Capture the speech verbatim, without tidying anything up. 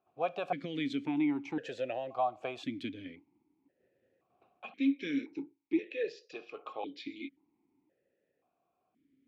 What difficulties, if any, are churches in Hong Kong facing today? I think the, the biggest difficulty